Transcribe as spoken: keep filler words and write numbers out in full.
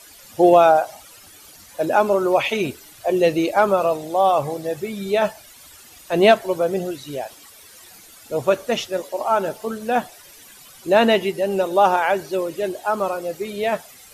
هو الأمر الوحيد الذي أمر الله نبيه أن يطلب منه الزيادة. لو فتشنا القرآن كله لا نجد أن الله عز وجل أمر نبيه